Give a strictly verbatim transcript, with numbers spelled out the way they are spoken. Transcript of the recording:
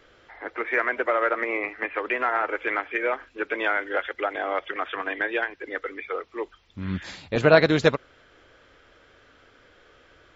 Exclusivamente para ver a mi, mi sobrina recién nacida. Yo tenía el viaje planeado hace una semana y media y tenía permiso del club. Mm. Es verdad que tuviste...